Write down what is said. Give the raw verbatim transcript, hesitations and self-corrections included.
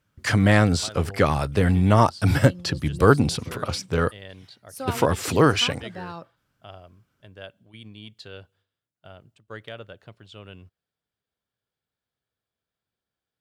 commands of God. They're not meant to be burdensome for us. They're so for our flourishing. About... Um, and that we need to um, to break out of that comfort zone and